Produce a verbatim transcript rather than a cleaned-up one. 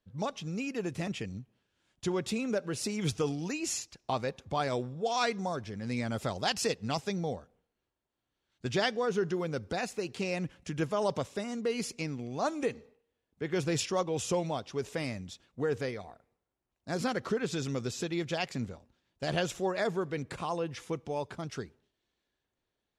much needed attention to a team that receives the least of it by a wide margin in the N F L. That's it, nothing more. The Jaguars are doing the best they can to develop a fan base in London because they struggle so much with fans where they are. That's not a criticism of the city of Jacksonville. That has forever been college football country.